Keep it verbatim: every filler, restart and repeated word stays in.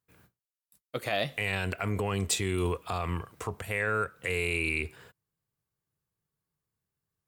Okay. And I'm going to um, prepare a